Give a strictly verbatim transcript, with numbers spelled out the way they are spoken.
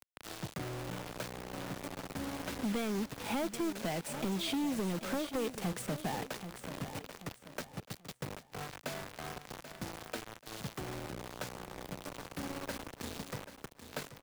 Then, head to Effects and choose an appropriate text effect.